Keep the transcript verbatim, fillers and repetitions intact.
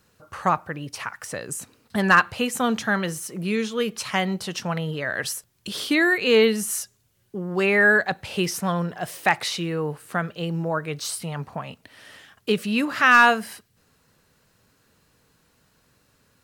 property taxes. And that PACE loan term is usually ten to twenty years. Here is where a PACE loan affects you from a mortgage standpoint. If you have